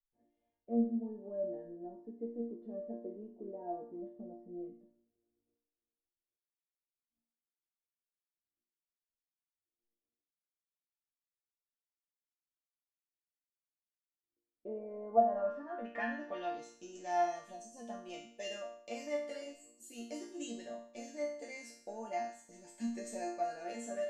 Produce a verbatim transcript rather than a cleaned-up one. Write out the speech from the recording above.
Es muy buena, no sé si has escuchado esa película o tienes conocimiento. Eh, bueno, la versión americana es de colores y la francesa también, pero es de tres, sí, es un libro, es de tres horas, es bastante, o sea, cuando lo vayas a ver